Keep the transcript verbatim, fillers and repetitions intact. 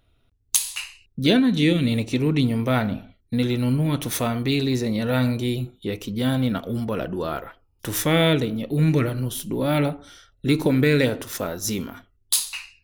Jana jioni nikirudi nyumbani, nilinunua tufaa mbili zenye rangi ya kijani na umbo la duara. Tufaa lenye umbo la nusu duara liko mbele ya tufaa zima.